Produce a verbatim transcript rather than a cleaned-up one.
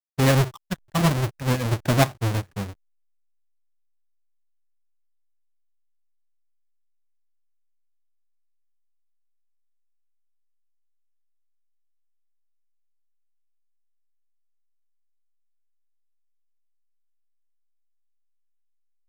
هي مقالة خبر بالت- بالتبعثر دكتور.